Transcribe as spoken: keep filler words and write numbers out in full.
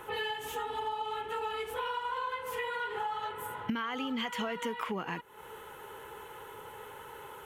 Marlin hat heute Chor.